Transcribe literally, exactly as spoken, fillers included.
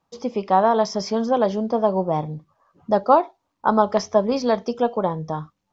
justificada a les sessions de la Junta de Govern, d'acord amb el que establix l'article quaranta.